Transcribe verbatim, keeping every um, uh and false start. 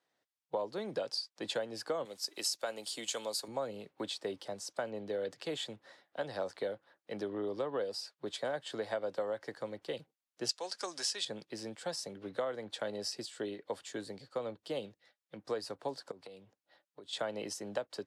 While doing that, the Chinese government is spending huge amounts of money which they can spend in their education and healthcare in the rural areas, which can actually have a direct economic gain. This political decision is interesting regarding China's history of choosing economic gain in place of political gain, which China is indebted